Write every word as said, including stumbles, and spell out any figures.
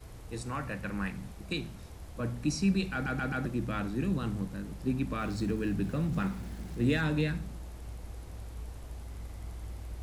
Is not determined, okay. But किसी भी अदद की पावर जीरो वन होता है, तो थ्री की power zero will become one. तो ये आ गया।